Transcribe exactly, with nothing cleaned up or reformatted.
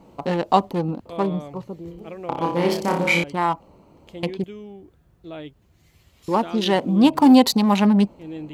y, o tym twoim Uh, sposobie I don't know. podejścia do Like, życia, can you jakiej do like sytuacji, że salad with niekoniecznie możemy mieć in India?